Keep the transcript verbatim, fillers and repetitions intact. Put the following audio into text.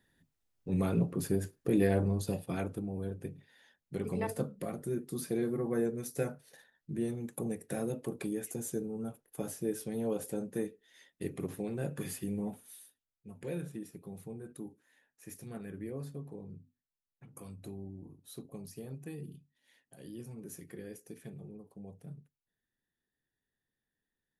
Humano, pues es pelear, no zafarte, moverte. Pero como Claro. esta parte de tu cerebro, vaya, no está bien conectada porque ya estás en una fase de sueño bastante eh, profunda, pues si no, no puedes y se confunde tu sistema nervioso con, con tu subconsciente y ahí es donde se crea este fenómeno como tan